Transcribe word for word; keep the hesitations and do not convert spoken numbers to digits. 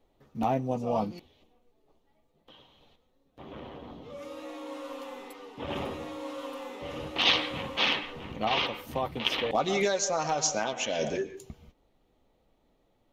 nine one one. Get off the fucking stage. Why do you guys not have Snapchat, dude?